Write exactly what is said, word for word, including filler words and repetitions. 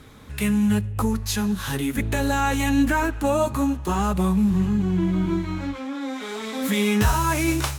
என்ன கூச்சம் ஹரிவிட்டலா என்றால் போகும் பாபம் வீணாய்